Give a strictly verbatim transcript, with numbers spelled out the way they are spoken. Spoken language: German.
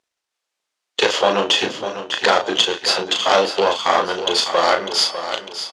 Der vorne und hinten gabelte Zentralrohrrahmen des Wagens